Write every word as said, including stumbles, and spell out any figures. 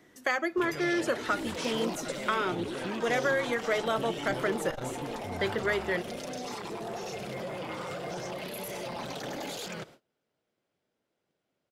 Fabric markers or puffy paint, um, whatever your grade level preference is. They could write their